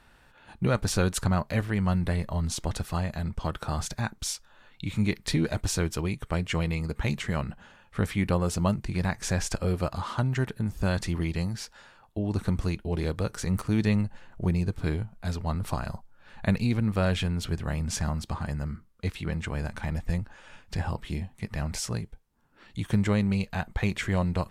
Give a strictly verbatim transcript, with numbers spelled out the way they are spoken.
New episodes come out every Monday on Spotify and podcast apps. You can get two episodes a week by joining the Patreon. For a few dollars a month, you get access to over one hundred thirty readings, all the complete audiobooks, including Winnie the Pooh as one file, and even versions with rain sounds behind them, if you enjoy that kind of thing, to help you get down to sleep. You can join me at patreon.com